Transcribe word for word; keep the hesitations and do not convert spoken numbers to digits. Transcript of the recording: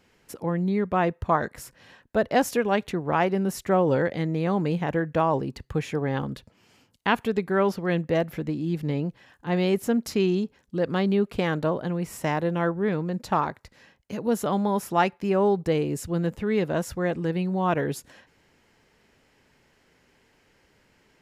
or nearby parks, but Esther liked to ride in the stroller, and Naomi had her dolly to push around. After the girls were in bed for the evening, I made some tea, lit my new candle, and we sat in our room and talked. It was almost like the old days when the three of us were at Living Waters.